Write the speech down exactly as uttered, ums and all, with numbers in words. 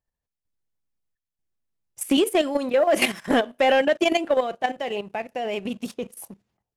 Sí, según yo, o sea, pero no tienen como tanto el impacto de B T S.